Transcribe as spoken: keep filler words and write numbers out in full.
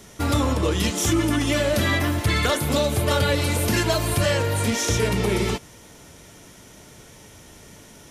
Ну і чує, та знов стара істина в серці щемить.